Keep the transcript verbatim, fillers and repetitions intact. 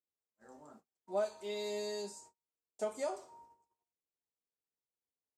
Player one. What is Tokyo?